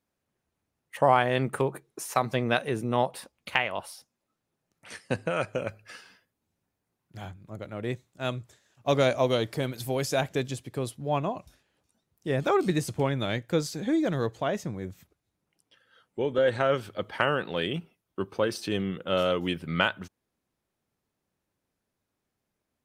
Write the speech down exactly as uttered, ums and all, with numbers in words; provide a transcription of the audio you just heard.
try and cook something that is not chaos? No, I got no idea. Um, I'll go. I'll go. Kermit's voice actor, just because. Why not? Yeah, that would be disappointing though, because who are you going to replace him with? Well, they have apparently replaced him uh, with Matt.